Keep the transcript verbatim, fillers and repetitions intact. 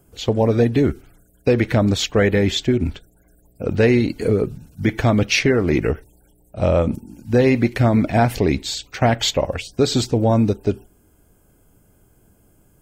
So what do they do? They become the straight-A student. Uh, they uh, become a cheerleader. Um, they become athletes, track stars. This is the one that the